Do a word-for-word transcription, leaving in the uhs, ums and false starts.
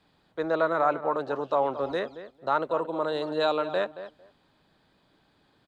పిందెలనే రాలిపోవడం జరుగుతూ ఉంటుంది. దాని కొరకు మనం ఏం చేయాలంటే